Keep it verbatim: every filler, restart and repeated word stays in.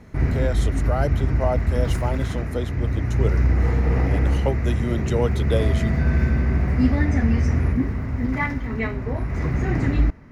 Subscribe to the podcast. Find us on Facebook and Twitter. And hope that you enjoyed today as you. 이번 장려소는 분당 경영고 척솔 주민